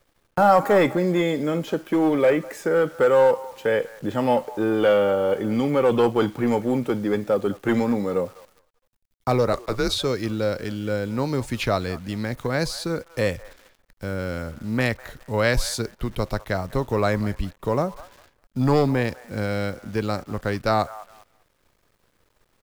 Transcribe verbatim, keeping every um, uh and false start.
Ah, ok, quindi non c'è più la X, però c'è, diciamo, il, il numero dopo il primo punto è diventato il primo numero. Allora, adesso il, il, il nome ufficiale di macOS è eh, macOS tutto attaccato con la M piccola, nome eh, della località